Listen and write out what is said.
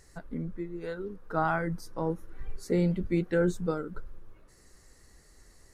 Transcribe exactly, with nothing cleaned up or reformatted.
The Imperial Guards of Saint Petersburg.